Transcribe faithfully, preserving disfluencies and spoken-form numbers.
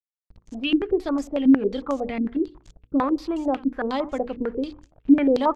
జీవిత సమస్యలను ఎదుర్కోవడానికి కౌన్సిలింగ్ నాకు సహాయపడకపోతే నేను ఎలా